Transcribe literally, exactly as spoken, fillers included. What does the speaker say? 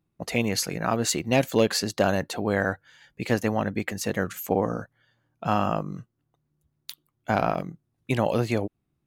simultaneously. And obviously Netflix has done it to where, because they want to be considered for, um, um, you know, you know,